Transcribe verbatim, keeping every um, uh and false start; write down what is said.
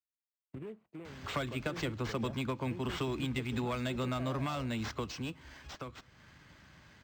W kwalifikacjach do sobotniego konkursu indywidualnego na normalnej skoczni Stok